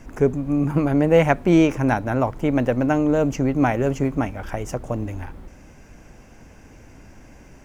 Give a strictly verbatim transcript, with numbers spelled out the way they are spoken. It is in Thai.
คือมันไม่ได้แฮปปี้ขนาดนั้นหรอกที่มันจะมาต้องเริ่มชีวิตใหม่เริ่มชีวิตใหม่กับใครสักคนหนึ่งอะ